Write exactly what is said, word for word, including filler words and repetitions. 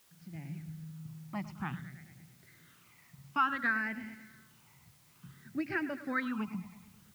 Today, let's pray. Father God, we come before you with